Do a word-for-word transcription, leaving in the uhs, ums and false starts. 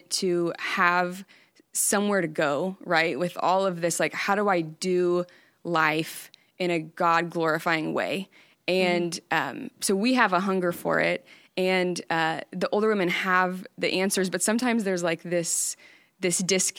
to have somewhere to go, right? With all of this, like, how do I do life in a God-glorifying way? And um, so we have a hunger for it. And uh, the older women have the answers, but sometimes there's like this this dis-